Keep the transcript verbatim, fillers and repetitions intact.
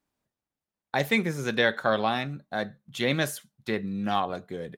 I think this is a Derek Carr line. Uh, Jameis did not look good